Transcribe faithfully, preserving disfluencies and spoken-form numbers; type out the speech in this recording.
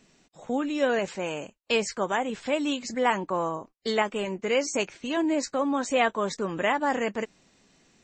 Julio F. Escobar y Félix Blanco, la que en tres secciones como se acostumbraba representar